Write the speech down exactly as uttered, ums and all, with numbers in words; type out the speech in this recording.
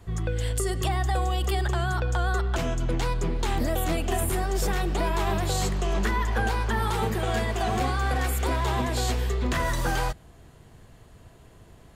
Together we can oh oh oh. Let's make the sunshine dash. Oh oh oh, can let the water splash. Oh oh.